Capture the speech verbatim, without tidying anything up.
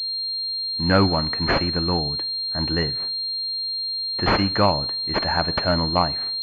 No one can see the Lord and live. To see God is to have eternal life.